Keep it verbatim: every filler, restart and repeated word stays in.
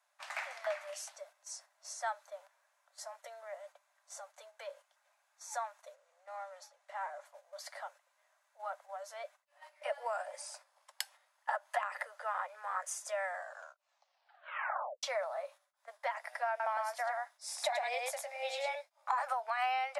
In the distance, something, something red, something big, something enormously powerful was coming. What was it? It was a Bakugan monster. Surely, the Bakugan monster started its invasion on the land